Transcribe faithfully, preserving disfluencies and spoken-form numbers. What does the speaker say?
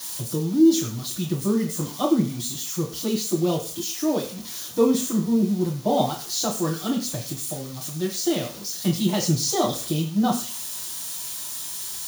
But the loser must be diverted from other uses to replace the wealth destroyed. Those from whom he would have bought suffer an unexpected falling off of their sales, and he has himself gained nothing.